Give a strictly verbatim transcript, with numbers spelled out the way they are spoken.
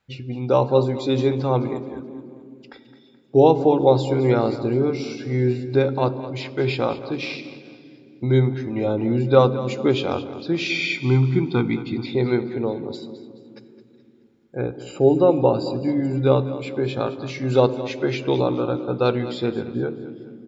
iki bin daha fazla yükseleceğini tahmin ediyor. Boğa formasyonu yazdırıyor. yüzde altmış beş artış mümkün. Yani yüzde altmış beş artış mümkün tabii ki. Niye mümkün olmasın? Evet, soldan bahsediyor. yüzde altmış beş artış yüz altmış beş dolarlara kadar yükselir diyor.